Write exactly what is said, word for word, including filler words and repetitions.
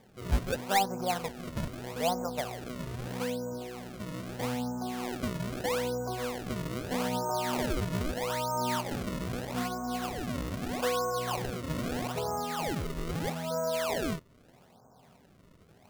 Daniel Daniel